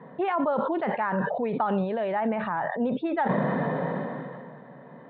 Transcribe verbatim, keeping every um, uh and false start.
พี่เอาเบอร์ผู้จัดการคุยตอนนี้เลยได้ไหมคะนี่พี่จะ